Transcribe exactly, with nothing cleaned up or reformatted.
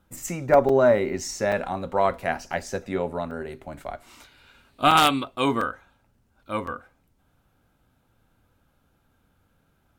N C double A is said on the broadcast. I set the over-under at eight point five. Um, over. Over.